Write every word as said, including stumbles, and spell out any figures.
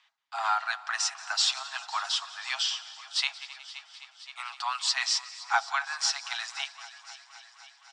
a representación del corazón de Dios, ¿sí? Entonces, acuérdense que les digo,